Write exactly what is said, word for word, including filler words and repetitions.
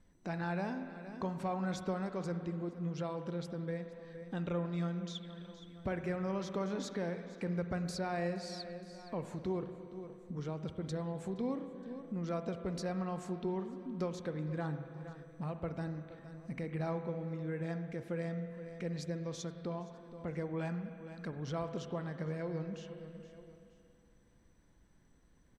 Tant ara com fa una estona que els hem tingut nosaltres també en reunions, perquè una de les coses que, que hem de pensar és el futur. Vosaltres penseu en el futur, nosaltres pensem en el futur dels que vindran. Val? Per tant, aquest grau, com ho millorarem, què farem, què necessitem del sector, perquè volem que vosaltres, quan acabeu, doncs,